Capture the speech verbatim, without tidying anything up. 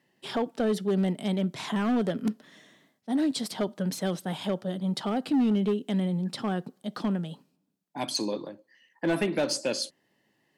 help those women and empower them, they don't just help themselves, they help an entire community and an entire economy. Absolutely. And I think that's that's